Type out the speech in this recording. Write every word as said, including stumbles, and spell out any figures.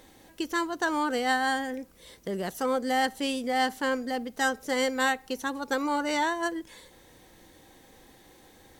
qui s'en va à Montréal. C'est le garçon de la fille, de la femme, de l'habitant de Saint-Marc qui s'en va à Montréal.